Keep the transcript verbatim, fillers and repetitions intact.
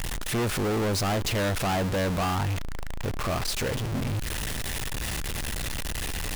Fearfully was I terrified thereby. It prostrated me.